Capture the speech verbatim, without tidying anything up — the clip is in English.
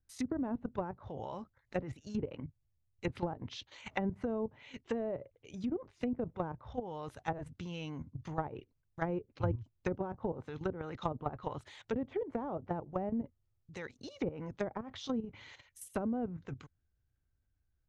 supermassive black hole that is eating its lunch. And so the you don't think of black holes as being bright, right? Like they're black holes. They're literally called black holes. But it turns out that when they're eating, they're actually some of the